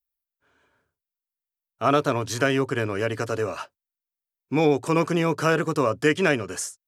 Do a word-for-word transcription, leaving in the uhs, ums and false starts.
あなたの時代遅れのやり方ではもうこの国を変えることはできないのです。